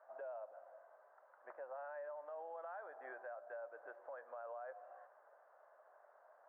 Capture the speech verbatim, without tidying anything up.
Dub, because I don't know what I would do without Dub at this point in my life.